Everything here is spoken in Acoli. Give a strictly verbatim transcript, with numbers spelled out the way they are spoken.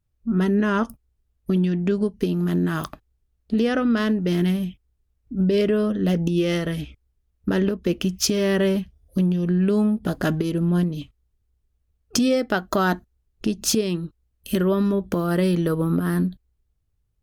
manok onyo dugo piny manok. Lyetto man bene bedo ladyere ma lube ki cere onyo lung pa kabedo moni. Tye pa kot ki ceng iromo pore i lobo man.